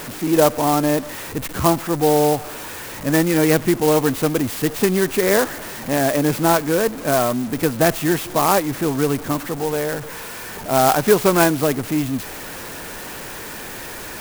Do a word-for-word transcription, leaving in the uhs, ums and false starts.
feet up on it. It's comfortable. And then, you know, you have people over and somebody sits in your chair, uh, and it's not good um, because that's your spot. You feel really comfortable there. Uh, I feel sometimes like Ephesians